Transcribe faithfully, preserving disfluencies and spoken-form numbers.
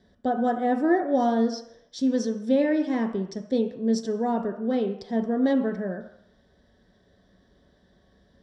But whatever it was, she was very happy to think Mister Robert Waite had remembered her.